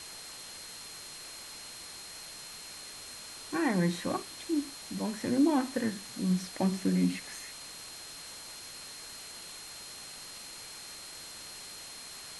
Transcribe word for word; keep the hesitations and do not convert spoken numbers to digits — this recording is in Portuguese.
Ah, eu acho ótimo. Bom que você me mostra os pontos turísticos.